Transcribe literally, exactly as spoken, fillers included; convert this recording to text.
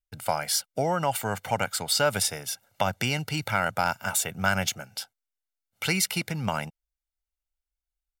advice, or an offer of products or services by B N P Paribas Asset Management. Please keep in mind